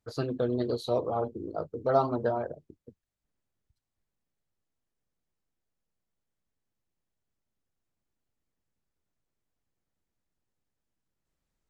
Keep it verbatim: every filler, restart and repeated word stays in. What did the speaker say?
पसंद करने का सौभाग्य मिला, तो बड़ा मजा आया।